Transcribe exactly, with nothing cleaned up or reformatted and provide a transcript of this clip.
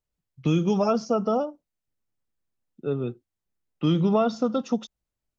Duygu varsa da evet. Duygu varsa da çok